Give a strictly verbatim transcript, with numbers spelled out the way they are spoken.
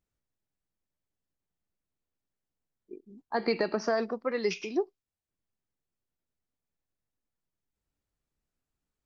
¿A ti te ha pasado algo por el estilo?